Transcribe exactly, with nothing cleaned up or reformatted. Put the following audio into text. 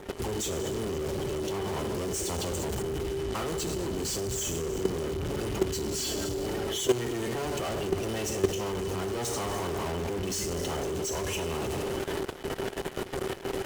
跟小朋友们有教好的家教服务，而且我们先学英文跟读知識。So with regard to adding payments and drawing, I just start from our do this later, it's optional.